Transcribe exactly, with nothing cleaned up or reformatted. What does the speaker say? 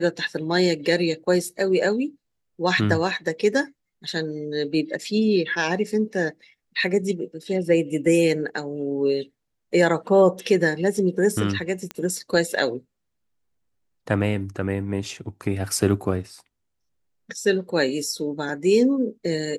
تحت المية الجارية كويس قوي قوي، واحدة امم واحدة كده، عشان بيبقى فيه، عارف انت الحاجات دي بيبقى فيها زي ديدان او يرقات كده، لازم يتغسل، امم الحاجات دي تتغسل كويس قوي. تمام تمام ماشي اوكي، هغسله كويس. اغسله كويس، وبعدين آه،